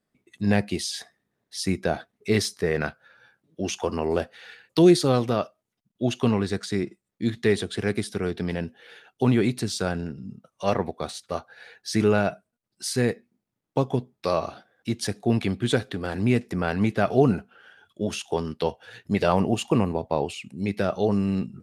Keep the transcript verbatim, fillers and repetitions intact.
näkisi sitä esteenä uskonnolle. Toisaalta uskonnolliseksi yhteisöksi rekisteröityminen on jo itsessään arvokasta, sillä se pakottaa itse kunkin pysähtymään miettimään, mitä on uskonto, mitä on uskonnonvapaus, mitä on